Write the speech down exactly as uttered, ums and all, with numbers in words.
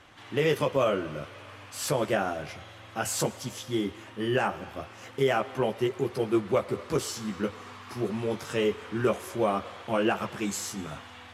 Les métropoles s'engagent à sanctifier l'arbre et à planter autant de bois que possible pour montrer leur foi en l'arbrisme.